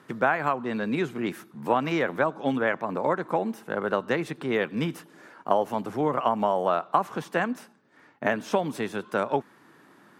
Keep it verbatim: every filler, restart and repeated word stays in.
bijhouden in de nieuwsbrief wanneer welk onderwerp aan de orde komt. We hebben dat deze keer niet al van tevoren allemaal uh, afgestemd. En soms is het uh, ook